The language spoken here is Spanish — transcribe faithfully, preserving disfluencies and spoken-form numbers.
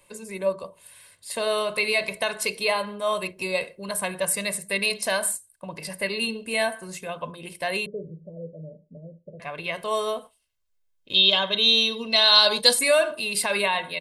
No sé si loco. Yo tenía que estar chequeando de que unas habitaciones estén hechas, como que ya estén limpias, entonces yo iba con mi listadito y buscaba como, ¿no? Que abría todo. Y abrí una habitación y ya había alguien.